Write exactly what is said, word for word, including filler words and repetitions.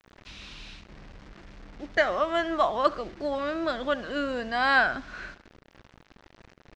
แต่ว่ามันบอกว่ากับกูไม่เหมือนคนอื่นน่ะ